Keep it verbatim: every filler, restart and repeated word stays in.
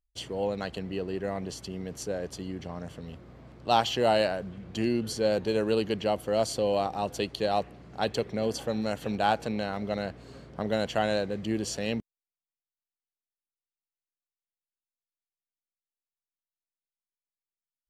this role and I can be a leader on this team, it's uh, it's a huge honor for me. Last year, I uh, Dubes uh, did a really good job for us, so I'll take I'll, I took notes from uh, from that, and I'm gonna I'm gonna try to do the same.